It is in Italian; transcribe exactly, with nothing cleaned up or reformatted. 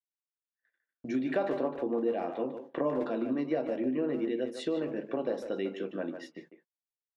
Giudicato troppo moderato, provoca l'immediata riunione di redazione per protesta dei giornalisti.